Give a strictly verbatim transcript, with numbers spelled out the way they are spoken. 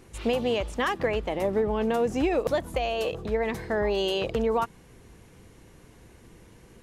Maybe it's not great that everyone knows you. Let's say you're in a hurry and you're walking